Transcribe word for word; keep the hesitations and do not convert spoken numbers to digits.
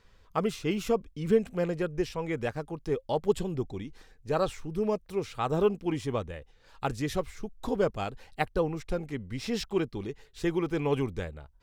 আমি সেইসব ইভেন্ট ম্যানেজারদের সঙ্গে দেখা করতে অপছন্দ করি যারা শুধুমাত্র সাধারণ পরিষেবা দেয় আর যেসব সূক্ষ্ম ব্যাপার একটা অনুষ্ঠানকে বিশেষ করে তোলে সেগুলোতে নজর দেয় না।